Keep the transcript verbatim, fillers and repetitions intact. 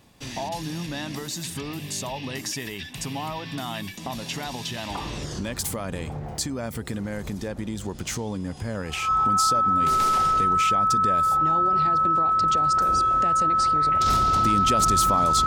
All new Man versus. Food, Salt Lake City. Tomorrow at nine on the Travel Channel. Next Friday, two African-American deputies were patrolling their parish when suddenly they were shot to death. No one has been brought to justice. That's inexcusable. The Injustice Files.